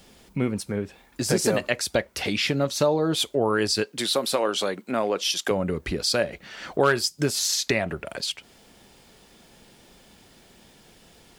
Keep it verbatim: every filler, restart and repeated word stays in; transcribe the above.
moving smooth. Is this an expectation of sellers, or is it, do some sellers like, no, let's just go into a P S A, or is this standardized?